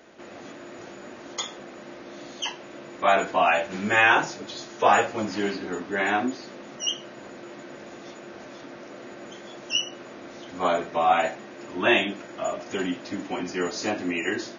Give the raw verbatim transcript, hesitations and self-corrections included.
divided by the mass, which is five point zero zero grams, divided by the length of thirty-two point zero centimeters.